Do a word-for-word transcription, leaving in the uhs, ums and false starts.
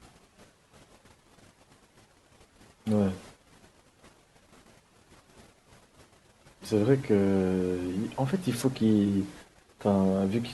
Ouais. C'est vrai que, en fait, il faut qu'il, enfin, vu qu'il